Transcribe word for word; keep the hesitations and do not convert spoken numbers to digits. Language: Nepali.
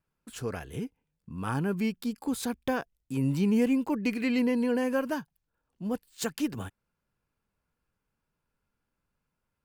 छोराले मानविकीको सट्टा इन्जिनियरिङको डिग्री लिने निर्णय गर्दा म चकित भएँ।